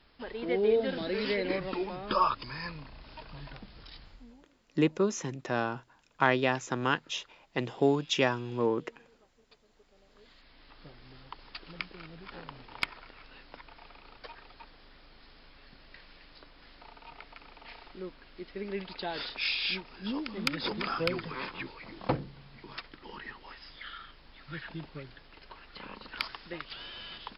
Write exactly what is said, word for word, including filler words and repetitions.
Dog, man. Lippo Center, Arya Samaj, and Ho Jiang Road. Look, it's getting ready to charge. Shh, you, you, you, you, you, have, you, you, you have to lower your voice. Just keep quiet. It's going to charge now. There.